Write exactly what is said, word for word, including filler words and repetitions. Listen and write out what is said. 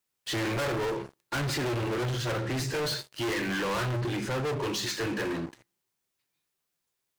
Sin embargo, han sido numerosos artistas quien lo han utilizado consistentemente.